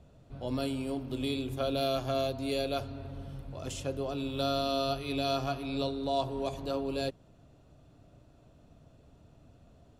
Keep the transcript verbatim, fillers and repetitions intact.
ومن يضلل فلا هادي له وأشهد أن لا إله إلا الله وحده لا